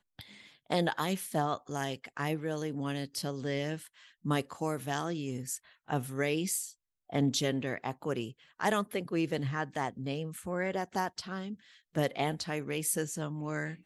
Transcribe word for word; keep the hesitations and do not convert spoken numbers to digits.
And I felt like I really wanted to live my core values of race and gender equity. I don't think we even had that name for it at that time, but anti-racism were